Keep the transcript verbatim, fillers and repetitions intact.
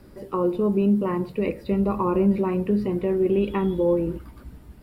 There has also been plans to extend the Orange Line to Centreville and Bowie.